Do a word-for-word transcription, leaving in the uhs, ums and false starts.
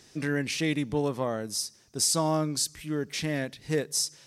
and shady boulevards, the song's pure chant hits